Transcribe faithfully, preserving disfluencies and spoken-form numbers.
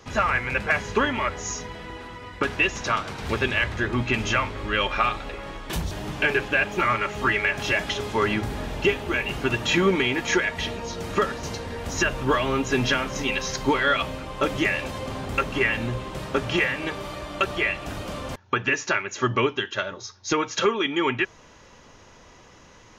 time in the past three months. But this time, with an actor who can jump real high. And if that's not enough free match action for you, get ready for the two main attractions. First, Seth Rollins and John Cena square up. Again, again, again, again. But this time it's for both their titles, so it's totally new and different.